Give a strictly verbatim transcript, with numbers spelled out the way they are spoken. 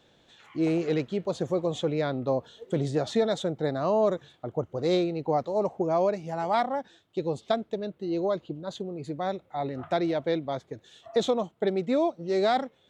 y el equipo se fue consolidando. Felicitaciones a su entrenador, al cuerpo técnico, a todos los jugadores y a la barra que constantemente llegó al gimnasio municipal a alentar Illapel Básquet. Eso nos permitió llegar